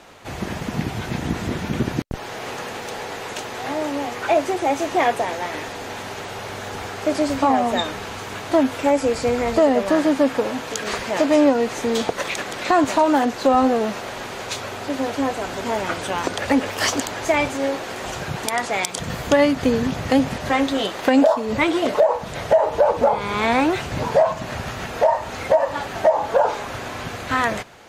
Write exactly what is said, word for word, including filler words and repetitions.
哎，这才是跳蚤啦！这就是跳蚤。哦、对，开始身上是这个吗？对，就是这个。这, 这边有一只，看超难抓的。这头跳蚤不太难抓。哎，下一只，你要谁 ？Freddy， 哎 ，Frankie，Frankie，Frankie， 来，看。